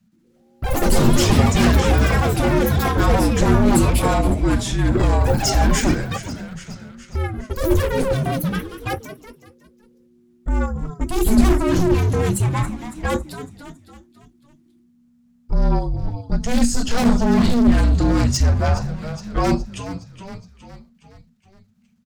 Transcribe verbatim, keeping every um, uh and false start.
我第一次差不多一年多以前吧，然后